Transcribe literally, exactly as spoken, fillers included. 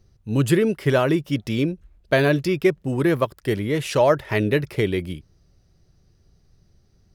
مجرم کھلاڑی کی ٹیم پینلٹی کے پورے وقت کے لیے شارٹ ہینڈڈ کھیلے گی۔